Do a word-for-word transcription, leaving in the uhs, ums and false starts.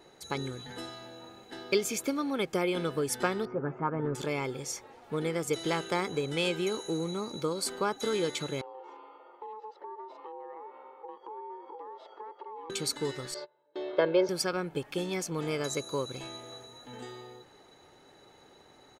española. El sistema monetario novohispano se basaba en los reales, monedas de plata de medio, uno, dos, cuatro y ocho reales. Ocho escudos. También se usaban pequeñas monedas de cobre.